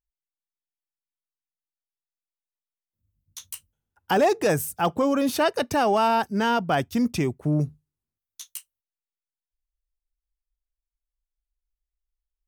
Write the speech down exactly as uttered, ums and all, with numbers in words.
A Legas akwai wurin shaƙatawa na bakin teku.